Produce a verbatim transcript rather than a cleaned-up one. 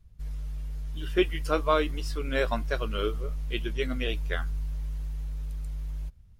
Il fait du travail missionnaire en Terre-Neuve et devient américain.